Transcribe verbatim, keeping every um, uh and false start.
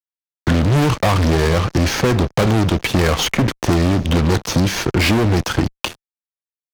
Le mur arrière est fait de panneaux de pierre sculptés de motifs géométriques.